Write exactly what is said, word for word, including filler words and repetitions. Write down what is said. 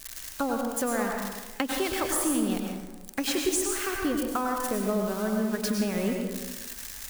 Oh, Zora, I can't help seeing it. I should be so happy if Arthur Lova and you were to marry.